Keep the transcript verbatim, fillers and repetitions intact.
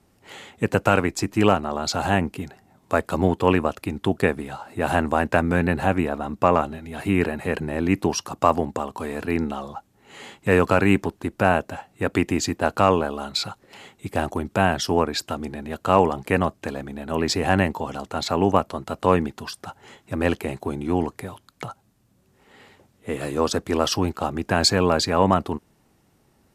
että tarvitsi tilanalansa hänkin, vaikka muut olivatkin tukevia ja hän vain tämmöinen häviävän palanen ja hiirenherneen lituska pavunpalkojen rinnalla, ja joka riiputti päätä ja piti sitä kallellansa, ikään kuin pään suoristaminen ja kaulan kenotteleminen olisi hänen kohdaltansa luvatonta toimitusta ja melkein kuin julkeutta. Eihän Joosepilla suinkaan mitään sellaisia oman